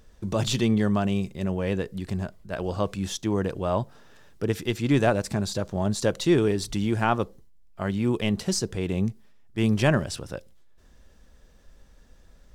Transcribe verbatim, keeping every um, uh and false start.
budgeting your money in a way that you can that will help you steward it well. But if, if you do that, that's kind of step one. Step two is, do you have a are you anticipating being generous with it?